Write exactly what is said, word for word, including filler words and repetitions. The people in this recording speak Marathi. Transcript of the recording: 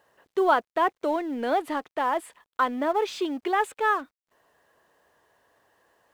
तू आत्ता तोंड न झाकताच अन्नावर शिंकलास का?